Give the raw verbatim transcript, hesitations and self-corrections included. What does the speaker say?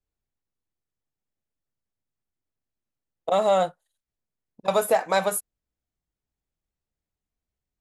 Aham. Mas você, mas você